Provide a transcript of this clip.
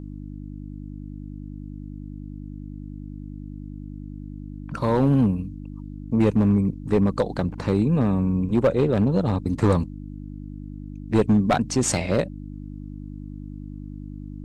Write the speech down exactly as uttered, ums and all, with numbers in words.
Không, việc mà mình việc mà cậu cảm thấy mà như vậy ấy là nó rất là bình thường. Việc bạn chia sẻ